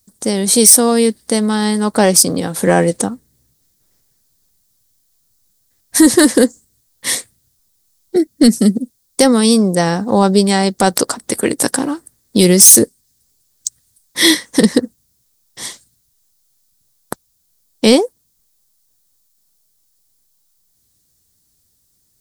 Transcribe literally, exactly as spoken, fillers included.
ってるし、そう言って前の彼氏には振られた。でもいいんだ。お詫びに iPad 買ってくれたから。許す。え